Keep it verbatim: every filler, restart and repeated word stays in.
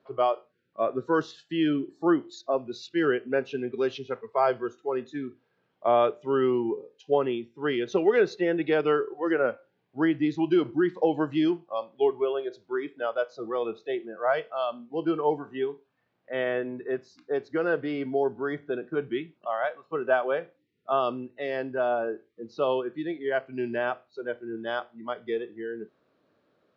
about uh, the first few fruits of the Spirit mentioned in Galatians chapter five, verse twenty-two uh, through twenty-three. And so we're going to stand together. We're going to read these. We'll do a brief overview. Um, Lord willing, it's brief. Now, that's a relative statement, right? Um, we'll do an overview, and it's it's going to be more brief than it could be. All right, let's put it that way. Um, and uh, and so if you think your afternoon nap, it's an afternoon nap, you might get it here in